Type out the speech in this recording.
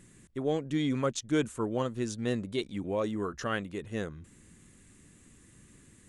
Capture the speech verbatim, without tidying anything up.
It won't do you much good for one of his men to get you while you are trying to get him.